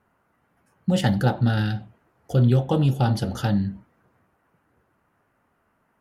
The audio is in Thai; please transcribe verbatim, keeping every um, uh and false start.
เมื่อฉันกลับมา คนยกก็มีความสำคัญ